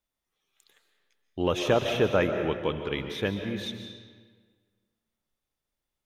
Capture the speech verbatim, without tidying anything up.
La xarxa d'aigua contra incendis